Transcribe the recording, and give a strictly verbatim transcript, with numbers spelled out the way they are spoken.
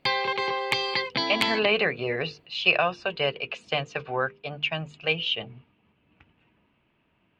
In her later years, she also did extensive work in translation.